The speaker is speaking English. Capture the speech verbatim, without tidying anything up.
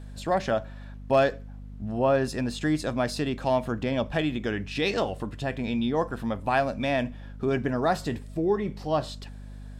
Russia, but was in the streets of my city calling for Daniel Petty to go to jail for protecting a New Yorker from a violent man who had been arrested forty plus times.